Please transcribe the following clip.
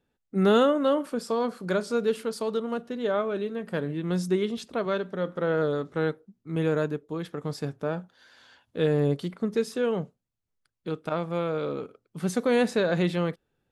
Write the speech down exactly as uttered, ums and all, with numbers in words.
Não, não, foi só, graças a Deus foi só dando material ali, né, cara? Mas daí a gente trabalha pra, pra, pra melhorar depois, pra consertar. É, o que que aconteceu? Eu tava. Você conhece a região aqui?